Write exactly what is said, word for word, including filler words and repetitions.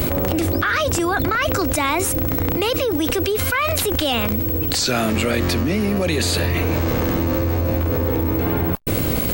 And if I do what Michael does, maybe we could be friends again. Sounds right to me. What do you say?